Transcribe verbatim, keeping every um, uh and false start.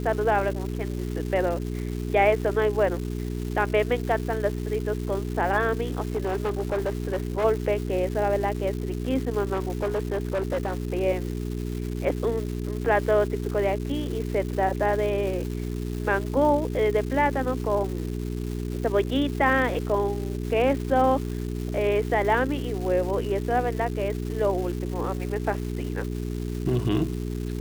saludable, como quien dice, pero ya eso no hay bueno. También me encantan los fritos con salami, o si no el mangú con los tres golpes, que eso la verdad que es riquísimo. El mangú con los tres golpes también es un, un plato típico de aquí, y se trata de mangú eh, de plátano con cebollita, eh, con queso, eh, salami y huevo, y eso la verdad que es lo último, a mí me fascina. Uh-huh.